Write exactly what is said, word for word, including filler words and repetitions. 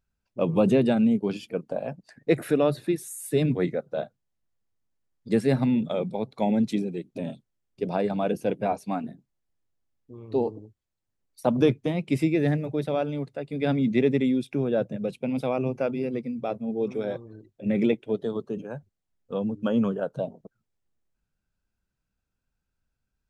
वजह जानने की कोशिश करता है। एक फिलॉसफी सेम वही करता है। जैसे हम अ, बहुत कॉमन चीजें देखते हैं कि भाई हमारे सर पे आसमान है, तो हम्म। सब देखते हैं, किसी के जहन में कोई सवाल नहीं उठता, क्योंकि हम धीरे धीरे यूज टू हो जाते हैं। बचपन में सवाल होता भी है, लेकिन बाद में वो जो है हम्म। नेग्लेक्ट होते होते जो है तो मुतमईन हो जाता है।